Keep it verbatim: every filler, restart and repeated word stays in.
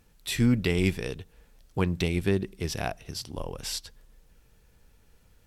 to David when David is at his lowest.